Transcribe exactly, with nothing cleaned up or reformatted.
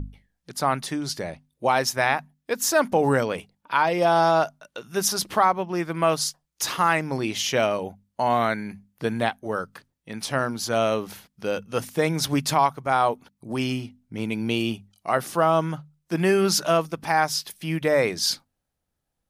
It's on Tuesday. Why is that? It's simple, really. I, uh, this is probably the most timely show on the network in terms of the, the things we talk about, we, meaning me, are from the news of the past few days.